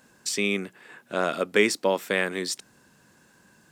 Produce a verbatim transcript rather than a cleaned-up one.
seen uh, a baseball fan who's